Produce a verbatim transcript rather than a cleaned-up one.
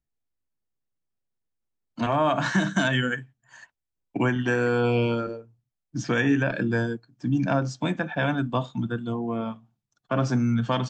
اه ايوه ايوه. وال اسمه ايه؟ لا ال- كنت مين؟ اه اسمه ايه ده الحيوان الضخم ده اللي هو فرس الن- فرس